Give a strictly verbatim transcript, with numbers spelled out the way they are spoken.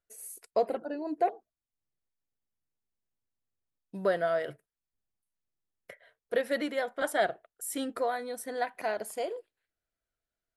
Otra pregunta. Bueno, a ver, ¿preferirías pasar cinco años en la cárcel